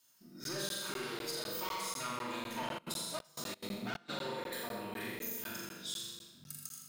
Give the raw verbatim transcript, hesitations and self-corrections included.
This creates a vast number of employments, thus making Manitoba economy fabulous.